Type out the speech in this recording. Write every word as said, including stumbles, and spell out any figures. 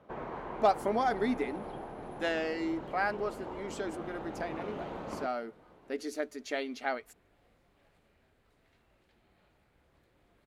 But from what I'm reading, the plan was that the Usos were going to retain anyway. So they just had to change how it